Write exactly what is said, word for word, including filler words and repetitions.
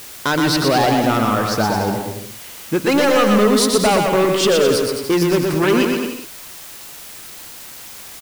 I'm just glad he's on our side. The thing I love most about boat shows is the great